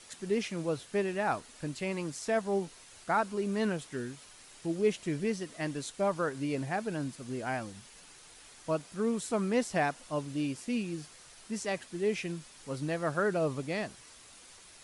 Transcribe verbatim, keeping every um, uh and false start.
expedition was fitted out, containing several godly ministers who wished to visit and discover the inhabitants of the island. But through some mishap of the seas, this expedition was never heard of again.